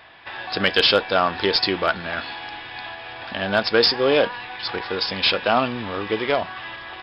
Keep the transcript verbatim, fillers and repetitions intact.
to make the shutdown P S two button there. And that's basically it. Just wait for this thing to shut down and we're good to go.